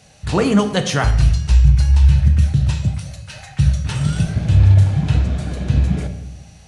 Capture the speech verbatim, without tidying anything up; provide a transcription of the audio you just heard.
Clean up the track.